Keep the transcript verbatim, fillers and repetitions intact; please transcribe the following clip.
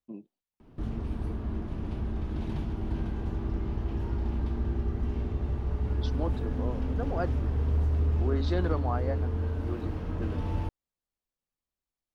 إمم. مش مطرب آه، ده مؤدي وgenre معيّنة من الميوزك وكده.